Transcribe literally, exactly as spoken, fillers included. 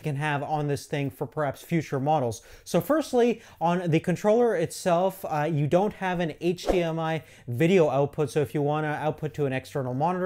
can have on this thing for perhaps future models. So firstly, on the controller itself, uh, you don't have an H D M I video output, so if you want to output to an external monitor,